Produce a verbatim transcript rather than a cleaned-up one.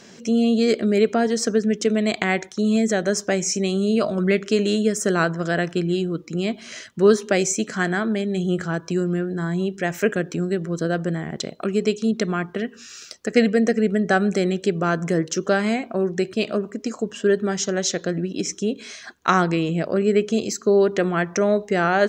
ये मेरे पास जो सब्ज़ मिर्चें मैंने ऐड की हैं ज़्यादा स्पाइसी नहीं है, ये ऑमलेट के लिए या सलाद वगैरह के लिए ही होती हैं। बहुत स्पाइसी खाना मैं नहीं खाती हूँ, मैं ना ही प्रेफर करती हूँ कि बहुत ज़्यादा बनाया जाए। और ये देखिए टमाटर तकरीबन तकरीबन दम देने के बाद गल चुका है और देखें और कितनी खूबसूरत माशाल्लाह शक्ल भी इसकी आ गई है। और ये देखें इसको टमाटरों प्याज